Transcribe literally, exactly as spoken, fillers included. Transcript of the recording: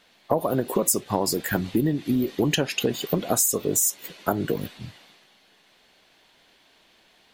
Auch eine kurze Pause kann Binnen-I, Unterstrich und Asterisk andeuten.